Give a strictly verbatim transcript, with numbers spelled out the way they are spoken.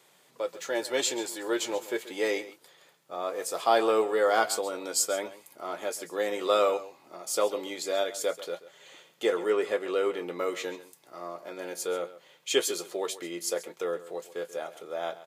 but the transmission is the original fifty-eight. Uh, it's a high-low rear axle in this thing. Uh, it has the granny low. Uh, seldom use that except to get a really heavy load into motion. Uh, and then it's a shifts as a four-speed, second, third, fourth, fifth after that.